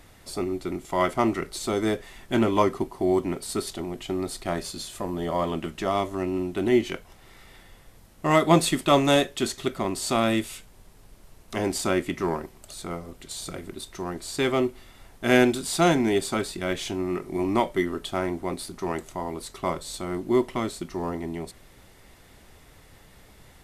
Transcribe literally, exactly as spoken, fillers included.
and five hundred. So they're in a local coordinate system, which in this case is from the island of Java in Indonesia. Alright, once you've done that, just click on Save and save your drawing. So I'll just save it as drawing seven, and it's saying the association will not be retained once the drawing file is closed. So we'll close the drawing and you'll